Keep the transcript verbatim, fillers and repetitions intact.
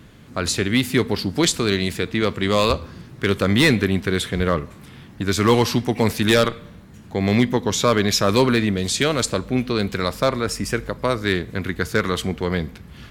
al servicio, por supuesto, de la iniciativa privada, pero también del interés general. Y desde luego supo conciliar, como muy pocos saben, esa doble dimensión hasta el punto de entrelazarlas y ser capaz de enriquecerlas mutuamente.